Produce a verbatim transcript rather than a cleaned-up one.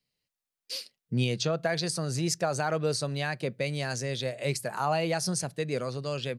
niečo, takže som získal, zarobil som nejaké peniaze, že extra. Ale ja som sa vtedy rozhodol, že